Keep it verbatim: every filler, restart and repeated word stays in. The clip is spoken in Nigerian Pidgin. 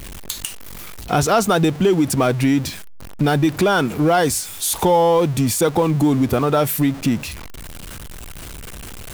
As Arsenal dey play with Madrid, na Declan Rice score di second goal with another free kick.